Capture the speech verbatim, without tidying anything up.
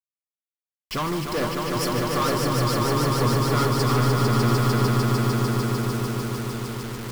Johnny Depp is on the rise of his role from the